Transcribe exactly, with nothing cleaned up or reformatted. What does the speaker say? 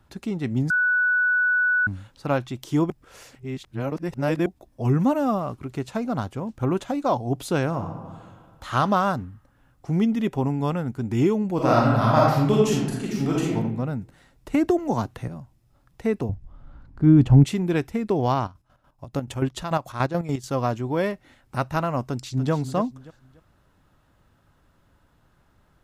특히 이제 민설할지 기업의 나이에 대해 얼마나 그렇게 차이가 나죠? 별로 차이가 없어요. 다만 국민들이 보는 거는 그 내용보다 중도층, 특히 중도층이 보는 거는 태도인 것 같아요. 태도. 그 정치인들의 태도와 어떤 절차나 과정에 있어 가지고의 나타나는 어떤 진정성,